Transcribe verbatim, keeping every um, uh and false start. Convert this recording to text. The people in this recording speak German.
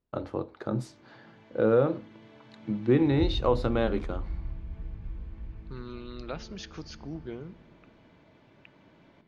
antworten kannst. Äh, bin ich aus Amerika? Hm, lass mich kurz googeln.